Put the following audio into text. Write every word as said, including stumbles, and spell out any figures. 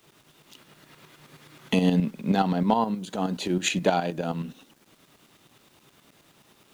And now my mom's gone too. She died um,